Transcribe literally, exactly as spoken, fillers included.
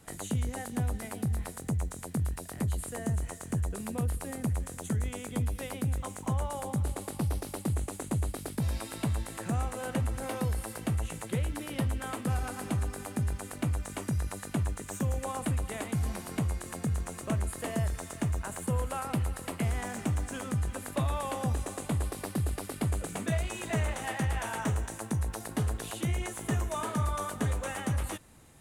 and she had no name. And she said the most intriguing thing of all. Covered in pearls, she gave me a number. It so was a game, but instead I saw love and took the fall. Baby, she's the one.